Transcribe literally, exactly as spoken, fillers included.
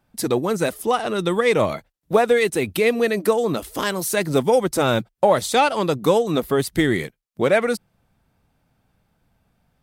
to the ones that fly under the radar. Whether it's a game-winning goal in the final seconds of overtime or a shot on the goal in the first period. Whatever the